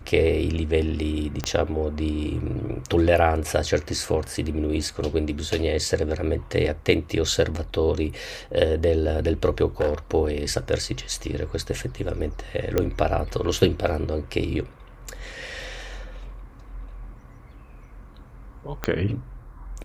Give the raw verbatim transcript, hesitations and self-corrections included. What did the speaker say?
che i livelli, diciamo, di mh, tolleranza a certi sforzi diminuiscono, quindi bisogna essere veramente attenti osservatori eh, del, del proprio corpo e sapersi gestire. Questo effettivamente l'ho imparato, lo sto imparando anche io. Ok.